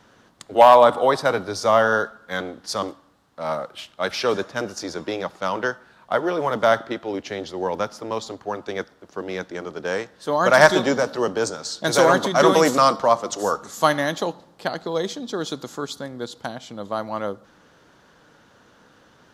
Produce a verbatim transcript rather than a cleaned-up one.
while I've always had a desire and some, uh, I show the tendencies of being a founder, I really want to back people who change the world. That's the most important thing at, for me at the end of the day. So but I have to do that through a business. And so I aren't you I don't believe nonprofits work. Financial calculations, or is it the first thing, this passion of I want to